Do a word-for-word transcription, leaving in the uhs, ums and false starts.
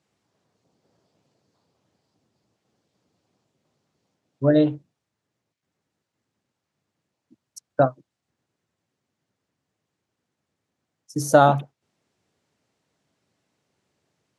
Ouais, ça, c'est ça.